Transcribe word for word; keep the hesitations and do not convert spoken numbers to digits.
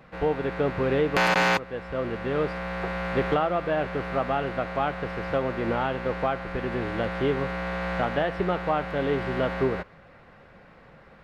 Povo de Camporei, com a proteção de Deus, declaro aberto os trabalhos da quarta sessão ordinária do quarto período legislativo da décima quarta legislatura.